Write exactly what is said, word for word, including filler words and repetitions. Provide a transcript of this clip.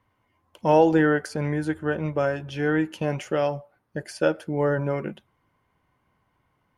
All lyrics and music written by Jerry Cantrell, except where noted.